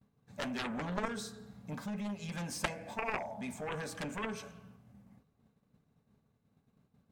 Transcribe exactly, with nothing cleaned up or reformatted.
and their rulers, including even Saint Paul before his conversion.